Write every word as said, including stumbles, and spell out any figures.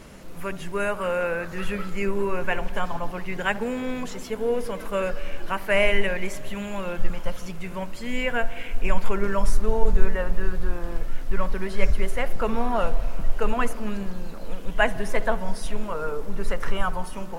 Votre joueur euh, de jeux vidéo euh, Valentin dans l'envol du dragon, chez Syros, entre euh, Raphaël, euh, l'espion euh, de Métaphysique du vampire, et entre le Lancelot de, de, de, de l'anthologie Actu S F. Comment, euh, comment est-ce qu'on on passe de cette invention euh, ou de cette réinvention pour